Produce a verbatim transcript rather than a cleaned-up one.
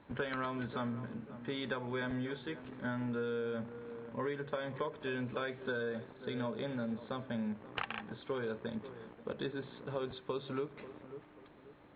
I'm playing around with some P W M music, and uh, my real-time clock didn't like the signal in and something destroyed, I think. But this is how it's supposed to look.